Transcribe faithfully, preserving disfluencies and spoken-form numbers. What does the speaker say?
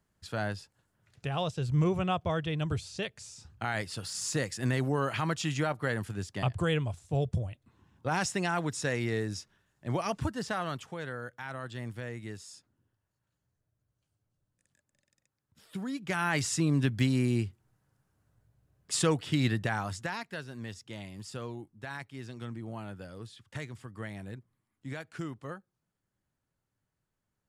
Fast. Dallas is moving up, R J, number six. All right, so six. And they were, how much did you upgrade them for this game? Upgrade them a full point. Last thing I would say is, and I'll put this out on Twitter, at R J in Vegas. Three guys seem to be so key to Dallas. Dak doesn't miss games, so Dak isn't going to be one of those. Take him for granted. You got Cooper.